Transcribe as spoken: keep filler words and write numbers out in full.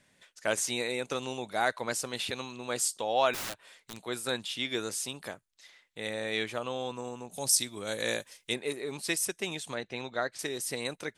Os caras assim entram num lugar, começam a mexer num- numa história, em coisas antigas, assim, cara. É, eu já não, não, não consigo. É, é, eu eu não sei se você tem isso, mas tem lugar que você, você entra